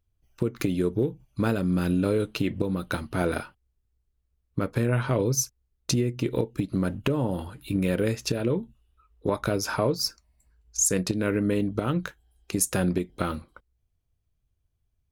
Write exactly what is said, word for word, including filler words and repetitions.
pud kiyubo ma lamal loyo ki boma Kampala. Mapera House tye ki opic madongo ingete calo Workers House, Centenary Main Bank ki Stanbic Bank.